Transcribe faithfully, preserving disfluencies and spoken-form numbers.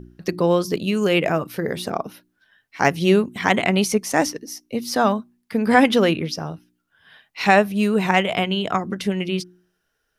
the goals that you laid out for yourself. Have you had any successes? If so, congratulate yourself. Have you had any opportunities